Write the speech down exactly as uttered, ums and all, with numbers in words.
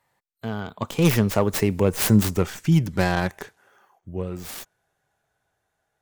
uh, occasions, I would say, but since the feedback was